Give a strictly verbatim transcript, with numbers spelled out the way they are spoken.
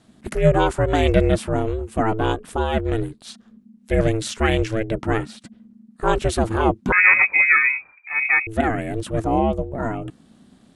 Theodolf remained in this room for about five minutes, feeling strangely depressed, conscious of how variance with all the world.